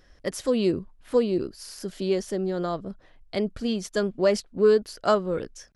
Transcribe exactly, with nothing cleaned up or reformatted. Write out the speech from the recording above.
It's for you, for you, Sofia Semyonova, and please don't waste words over it.